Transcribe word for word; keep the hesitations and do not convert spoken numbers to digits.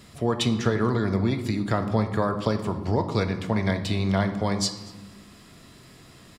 four-team trade earlier in the week. The UConn point guard played for Brooklyn in twenty nineteen, nine points,